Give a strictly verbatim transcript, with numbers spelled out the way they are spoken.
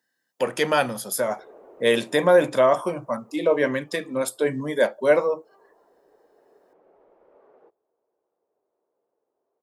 ¿por qué manos? O sea, el tema del trabajo infantil, obviamente, no estoy muy de acuerdo.